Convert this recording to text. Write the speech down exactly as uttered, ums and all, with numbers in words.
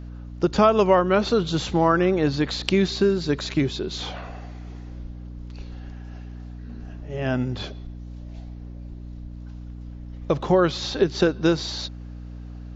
The title of our message this morning is Excuses, Excuses. And of course, it's at this